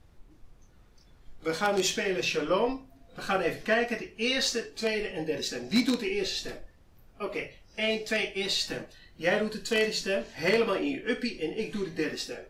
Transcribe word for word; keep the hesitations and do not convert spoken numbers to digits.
We gaan nu spelen Shalom. We gaan even kijken. De eerste, tweede en derde stem. Wie doet de eerste stem? Oké. Okay. één, twee, eerste stem. Jij doet de tweede stem. Helemaal in je uppie. En ik doe de derde stem.